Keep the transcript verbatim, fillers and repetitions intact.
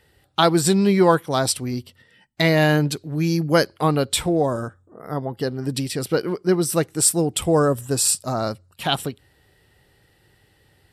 I was in New York last week and we went on a tour. I won't get into the details, but there was like this little tour of this uh, Catholic